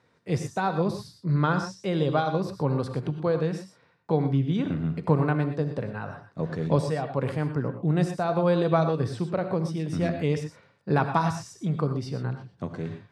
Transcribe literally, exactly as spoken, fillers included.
estados más elevados con los que tú puedes convivir uh-huh. con una mente entrenada. Okay. O sea, por ejemplo, un estado elevado de supraconciencia uh-huh. es la paz incondicional. Okay.